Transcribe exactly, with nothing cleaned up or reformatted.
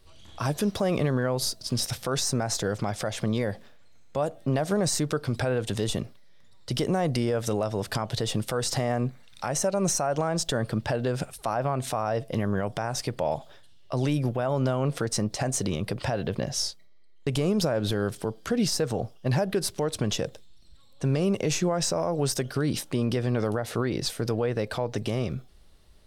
I've been playing intramurals since the first semester of my freshman year, but never in a super competitive division. To get an idea of the level of competition firsthand, I sat on the sidelines during competitive five on five intramural basketball, a league well known for its intensity and competitiveness. The games I observed were pretty civil and had good sportsmanship. The main issue I saw was the grief being given to the referees for the way they called the game.